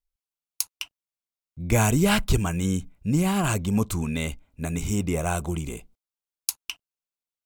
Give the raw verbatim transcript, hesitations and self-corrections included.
Ngari ya Kĩmani nĩ ya rangi mũtune na nĩ hĩndĩ aragũrire.